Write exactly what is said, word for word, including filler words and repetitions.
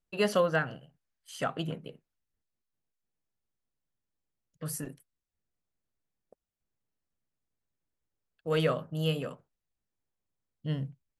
一个手掌小一点点，不是，我有，你也有，嗯，